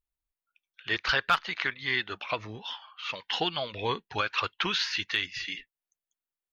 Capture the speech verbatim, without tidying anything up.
Les traits particuliers de bravoure sont trop nombreux pour être tous cités ici.